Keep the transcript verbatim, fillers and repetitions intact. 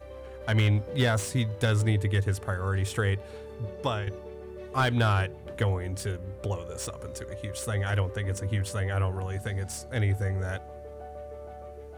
I mean, yes, he does need to get his priorities straight, but I'm not going to blow this up into a huge thing. I don't think it's a huge thing. I don't really think it's anything that